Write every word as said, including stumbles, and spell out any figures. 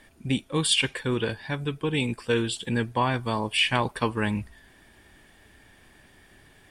The ostracoda have the body enclosed in a bivalve shell covering.